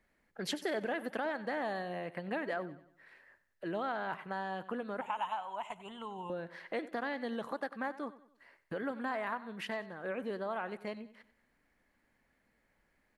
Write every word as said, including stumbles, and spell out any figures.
انت شفت برايفت رايان ده؟ كان جامد قوي. اللي هو احنا كل ما يروح على حق واحد يقول له انت رايان اللي اخواتك ماتوا، يقول لهم لا يا عم مش انا، ويقعدوا يدوروا عليه تاني.